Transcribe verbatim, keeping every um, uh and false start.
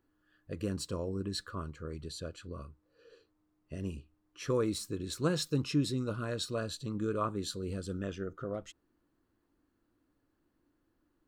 against all that is contrary to such love. Any choice that is less than choosing the highest lasting good obviously has a measure of corruption.